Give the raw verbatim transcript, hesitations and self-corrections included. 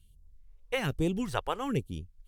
এই আপেলবোৰ জাপানৰ নেকি?